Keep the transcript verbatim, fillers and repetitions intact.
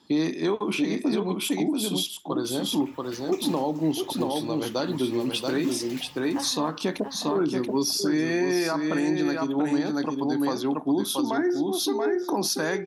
Eu cheguei a fazer eu muitos cheguei cursos, muitos por exemplo, por exemplo, muitos, não, alguns cursos, não, alguns, na verdade, em dois mil e vinte e três, só que aquela só coisa, que você, você aprende naquele aprende momento para poder fazer o curso, mas você mais consegue